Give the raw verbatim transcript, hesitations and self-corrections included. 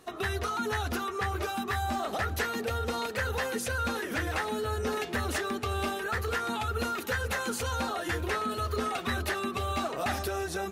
بطولة مرقبة ابتدى الواقف والسيف في حال ان الدرس يطير اطلع بلفت القصايد والاطلع بتبه احتزم